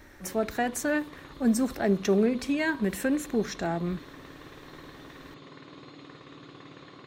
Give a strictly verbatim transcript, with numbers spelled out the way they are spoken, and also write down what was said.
Kreuzworträtsel und sucht ein Dschungeltier mit fünf Buchstaben.